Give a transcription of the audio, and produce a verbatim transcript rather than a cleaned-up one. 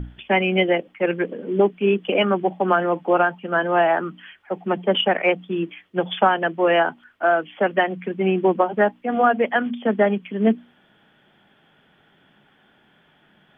شانی نەدەکرد لۆپی کە ئێمە بۆ خۆمان وەک گۆڕان پێمان وایە ئەم حکوومەتە شەرعەتی نوقسانە بۆیە سەردانیکردنی بۆ بەغدا پێم وابێ ئەم سەردانیکردنە